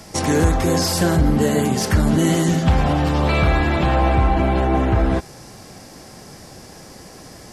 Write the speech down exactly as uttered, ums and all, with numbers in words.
It's good, good Sunday is coming.